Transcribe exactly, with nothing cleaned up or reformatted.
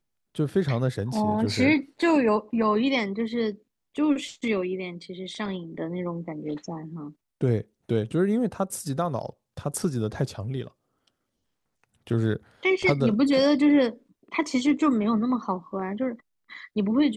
就非常的神奇，哦，就是其实就有有一点，就是就是有一点，其实上瘾的那种感觉在哈。对对，就是因为它刺激大脑，它刺激的太强烈了，就是但是它的你不觉得就是它其实就没有那么好喝啊？就是你不会